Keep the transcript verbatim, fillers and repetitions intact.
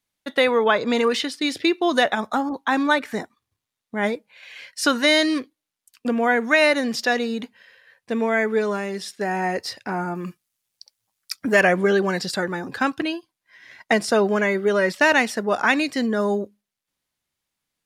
that they were white. I mean, it was just these people that I'm, oh, I'm like them, right? So then the more I read and studied, the more I realized that um, that I really wanted to start my own company. And so when I realized that, I said, well, I need to know